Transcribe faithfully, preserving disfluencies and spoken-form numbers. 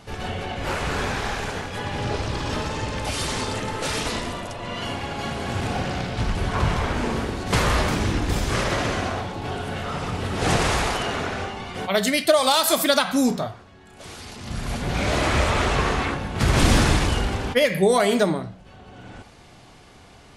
Para de me trollar, seu filho da puta. Pegou ainda, mano.